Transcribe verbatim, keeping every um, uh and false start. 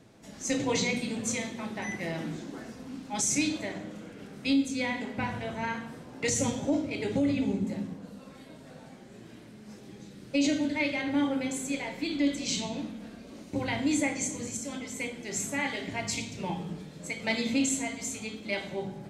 ce projet qui nous tient tant à cœur. Ensuite, Bintia nous parlera de son groupe et de Bollywood. Et je voudrais également remercier la ville de Dijon pour la mise à disposition de cette salle gratuitement, cette magnifique salle du ciné Clairvaux.